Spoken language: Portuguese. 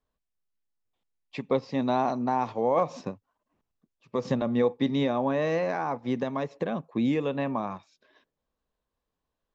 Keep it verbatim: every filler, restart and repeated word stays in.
Tipo assim, na, na roça, tipo assim, na minha opinião, é a vida é mais tranquila, né, Márcio?